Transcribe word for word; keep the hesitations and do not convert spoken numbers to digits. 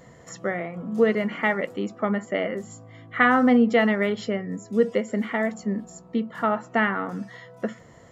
offspring would inherit these promises? How many generations would this inheritance be passed down before